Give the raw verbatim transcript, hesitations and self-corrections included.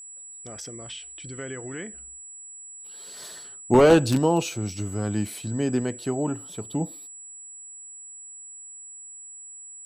Ah, ça marche. Tu devais aller rouler? Ouais, dimanche, je devais aller filmer des mecs qui roulent, surtout.